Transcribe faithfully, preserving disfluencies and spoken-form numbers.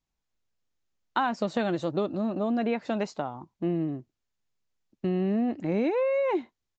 ああ、そう、しょうがないでしょ。ど、ど、どんなリアクションでした？うん。うーん、ええ